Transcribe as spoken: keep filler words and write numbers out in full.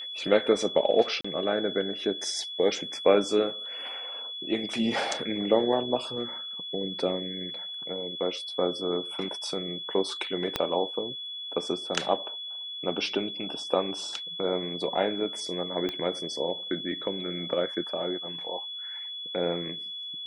Ich merke das aber auch schon alleine, wenn ich jetzt beispielsweise irgendwie einen Long Run mache und dann äh, beispielsweise fünfzehn plus Kilometer laufe, dass es dann ab einer bestimmten Distanz ähm, so einsetzt und dann habe ich meistens auch für die kommenden drei, vier Tage dann auch ähm,